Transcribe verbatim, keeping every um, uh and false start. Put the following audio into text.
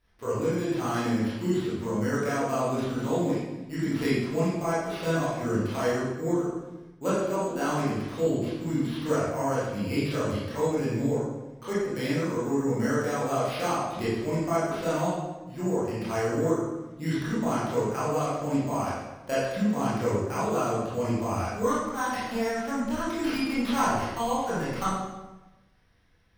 For a limited time and exclusive for America Out Loud listeners only, you can save twenty-five percent off your entire order. Let's double down against colds, flu, strep, R S V, H R V, COVID, and more. Click the banner or go to America Out Loud shop to get twenty-five percent off your entire order. Use coupon code out loud twenty-five. That's coupon code out loud twenty-five. World-class care from Doctor Deacon Touch, all from the company.